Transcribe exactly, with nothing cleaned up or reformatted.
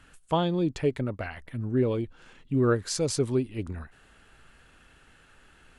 finally taken aback, and really, you were excessively ignorant.